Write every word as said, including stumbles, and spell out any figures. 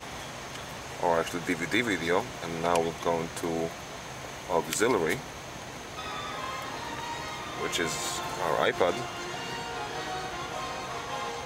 or actually D V D video, and now we'll go into auxiliary, which is our iPod.